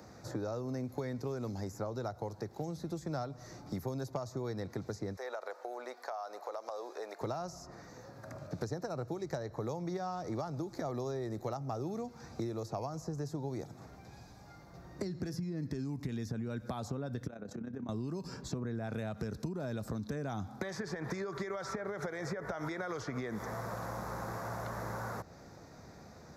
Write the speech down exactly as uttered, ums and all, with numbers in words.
Ciudad, un encuentro de los magistrados de la Corte Constitucional, y fue un espacio en el que el presidente de la República, Nicolás Maduro, eh, Nicolás, el presidente de la República de Colombia, Iván Duque, habló de Nicolás Maduro y de los avances de su gobierno. El presidente Duque le salió al paso a las declaraciones de Maduro sobre la reapertura de la frontera. En ese sentido quiero hacer referencia también a lo siguiente.